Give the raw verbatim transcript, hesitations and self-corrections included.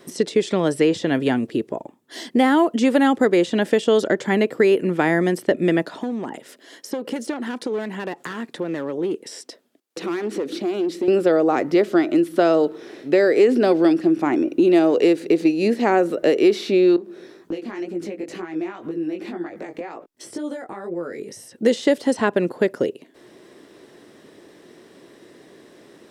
institutionalization of young people. Now, juvenile probation officials are trying to create environments that mimic home life, so kids don't have to learn how to act when they're released. Times have changed. Things are a lot different, and so there is no room confinement. You know, if, if a youth has an issue, they kind of can take a time out, but then they come right back out. Still, there are worries. This shift has happened quickly.